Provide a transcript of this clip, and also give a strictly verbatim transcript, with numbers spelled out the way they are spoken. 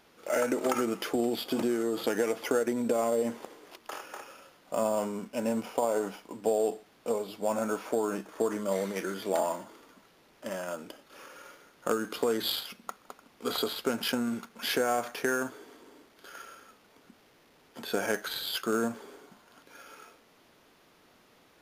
I had to order the tools to do, so I got a threading die, um, an M five bolt that was one hundred forty millimeters long, and I replaced the suspension shaft here. It's a hex screw.